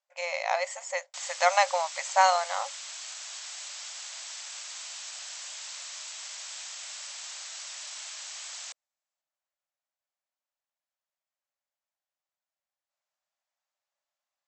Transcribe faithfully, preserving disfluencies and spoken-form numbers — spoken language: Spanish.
que a veces se, se torna como pesado, ¿no?